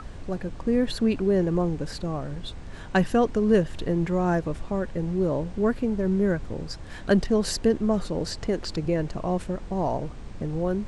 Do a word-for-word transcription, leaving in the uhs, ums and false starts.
Like a clear sweet wind among the stars, I felt the lift and drive of heart and will working their miracles until spent muscles tensed again to offer all in one